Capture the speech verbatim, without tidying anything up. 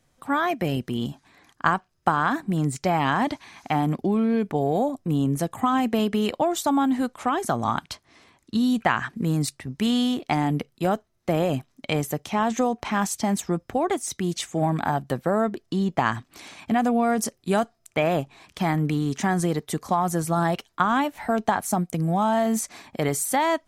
crybaby. 아빠 means dad, and 울보 means a crybaby or someone who cries a lot. 이다 means to be, and 였대 is the casual past tense reported speech form of the verb 이다. In other words, 였대 can be translated to clauses like I've heard that something was, it is said